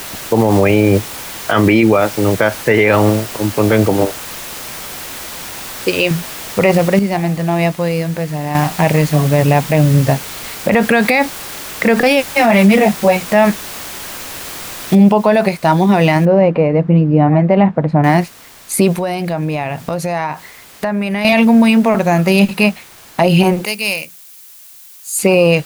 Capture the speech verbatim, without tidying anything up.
como muy ambiguas, nunca se llega a un, a un punto en común. Sí, por eso precisamente no había podido empezar a, a resolver la pregunta. Pero creo que, creo que llevaré mi respuesta un poco a lo que estamos hablando de que definitivamente las personas sí pueden cambiar. O sea, también hay algo muy importante y es que hay gente que se